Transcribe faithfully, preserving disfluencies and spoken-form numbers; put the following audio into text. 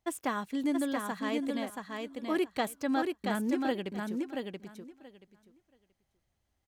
സ്റ്റാഫിൽ നിന്നുള്ള സഹായത്തിന് സഹായത്തിന് ഒരു കസ്റ്റമർ നന്ദി പ്രകടിപ്പിച്ചു.